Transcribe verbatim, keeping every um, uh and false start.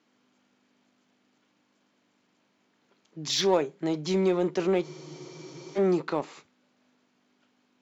джой найди мне в интернете охранников